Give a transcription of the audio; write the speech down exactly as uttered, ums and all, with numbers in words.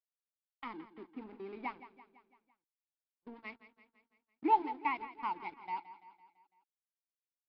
อ่านหนังสือพิมพ์วันนี้หรือยังดูไหมเรื่องนั้นกลายเป็นข่าวใหญ่แล้ว